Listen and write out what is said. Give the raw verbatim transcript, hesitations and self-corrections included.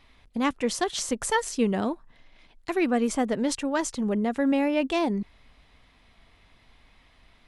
And after such success, you know, everybody said that Mister Weston would never marry again.